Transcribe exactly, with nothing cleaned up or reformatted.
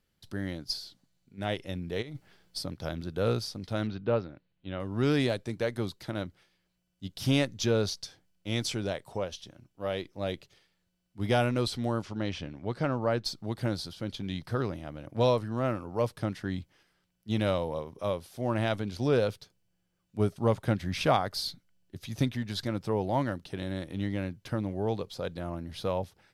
experience night and day. Sometimes it does, sometimes it doesn't. You know, really, I think that goes kind of, you can't just answer that question, right? Like, we got to know some more information. What kind of rides, what kind of suspension do you currently have in it? Well, if you're running a rough country, you know, a, a four and a half inch lift with rough country shocks, if you think you're just going to throw a long arm kit in it and you're going to turn the world upside down on yourself,